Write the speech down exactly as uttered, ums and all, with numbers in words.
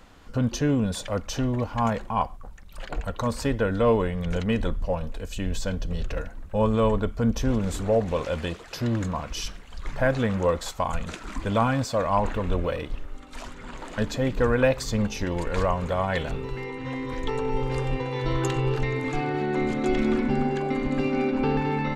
pontoons are too high up. I consider lowering the middle point a few centimeters, although the pontoons wobble a bit too much. Paddling works fine, the lines are out of the way. I take a relaxing tour around the island.